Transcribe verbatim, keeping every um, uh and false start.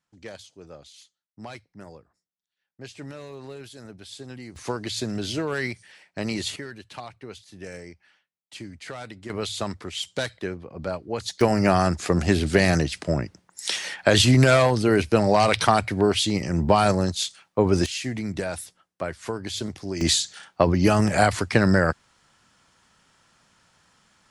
guest with us, Mike Miller. Mister Miller lives in the vicinity of Ferguson, Missouri, and he is here to talk to us today to try to give us some perspective about what's going on from his vantage point. As you know, there has been a lot of controversy and violence over the shooting death by Ferguson police of a young African-American